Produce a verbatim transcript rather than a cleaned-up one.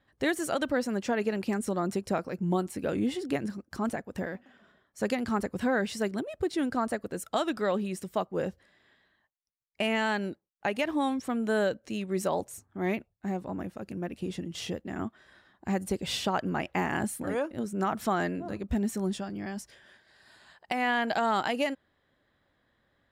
There's this other person that tried to get him canceled on TikTok like months ago. You should get in contact with her. So I get in contact with her. She's like, let me put you in contact with this other girl he used to fuck with. And I get home from the, the results, right? I have all my fucking medication and shit now. I had to take a shot in my ass. Like, really? It was not fun. Oh. Like a penicillin shot in your ass. And uh, I get...